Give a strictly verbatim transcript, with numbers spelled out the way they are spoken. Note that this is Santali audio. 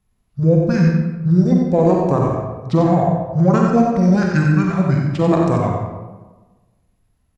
ᱢᱚᱯᱤ ᱢᱩᱬᱩᱫ ᱯᱚᱨᱚᱵᱽ ᱠᱟᱱᱟ ᱡᱟᱦᱟᱸ ᱢᱚᱬᱮ ᱠᱷᱚᱱ ᱛᱩᱨᱩᱭ ᱮᱯᱨᱤᱞ ᱦᱟᱹᱵᱤᱡ ᱪᱟᱞᱟᱜ ᱠᱟᱱᱟ।